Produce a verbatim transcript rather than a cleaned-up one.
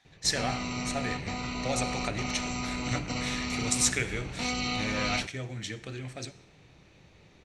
sei lá, sabe, pós-apocalíptico que você descreveu. É, acho que algum dia poderiam fazer